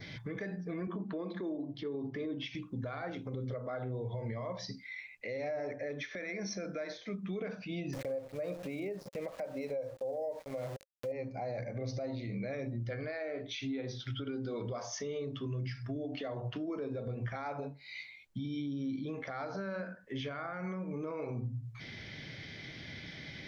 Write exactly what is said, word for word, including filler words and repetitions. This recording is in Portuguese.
O único, o único ponto que eu, que eu tenho dificuldade quando eu trabalho home office é a, é a diferença da estrutura física, né? Na empresa tem uma cadeira top, uma, né, a velocidade, né, da internet, a estrutura do, do assento, notebook, a altura da bancada, e, e em casa já não... não